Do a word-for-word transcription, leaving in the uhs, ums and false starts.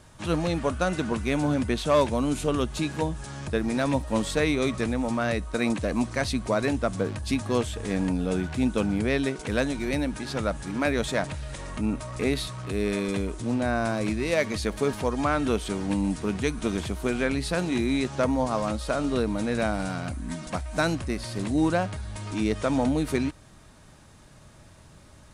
Eso es muy importante porque hemos empezado con un solo chico, terminamos con seis, hoy tenemos más de treinta, casi cuarenta chicos en los distintos niveles. El año que viene empieza la primaria, o sea, es eh, una idea que se fue formando, es un proyecto que se fue realizando y hoy estamos avanzando de manera bastante segura y estamos muy felices.